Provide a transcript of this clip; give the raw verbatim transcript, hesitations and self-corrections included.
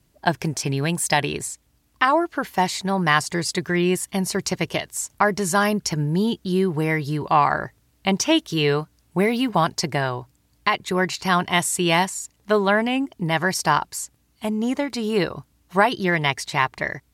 of continuing studies. Our professional master's degrees and certificates are designed to meet you where you are and take you where you want to go. At Georgetown S C S, the learning never stops, and neither do you. Write your next chapter